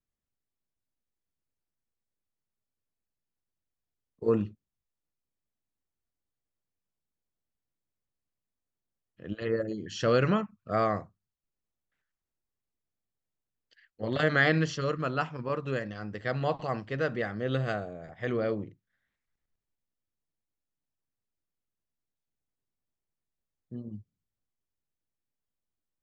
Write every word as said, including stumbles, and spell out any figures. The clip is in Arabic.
قُل لي. اللي هي إيه، الشاورما؟ آه. والله مع إن الشاورما اللحمة برضو يعني عند كام مطعم كده بيعملها حلوة أوي. مم.